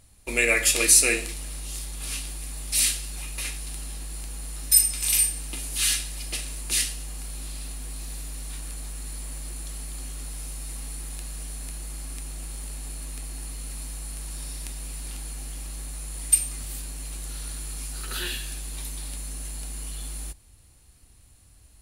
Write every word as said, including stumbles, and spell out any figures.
for me to actually see.